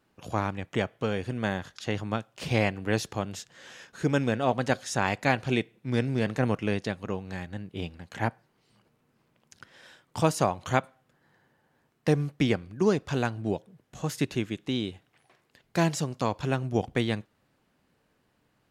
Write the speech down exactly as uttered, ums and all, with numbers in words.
ความเนี่ยเปรียบเปรยขึ้นมาใช้คำว่า can response คือมันเหมือนออกมาจากสายการผลิตเหมือนๆกันหมดเลยจากโรงงานนั่นเองนะครับข้อสองครับเต็มเปี่ยมด้วยพลังบวก positivity การส่งต่อพลังบวกไปยัง